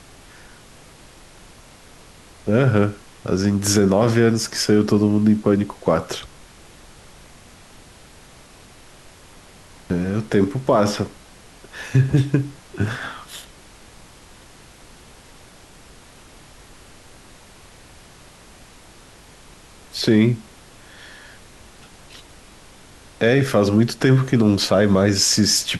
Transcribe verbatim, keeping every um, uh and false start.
Aham. Fazem dezenove anos que saiu Todo Mundo em Pânico quatro. É, o tempo passa. Sim. É, e faz muito tempo que não sai mais esses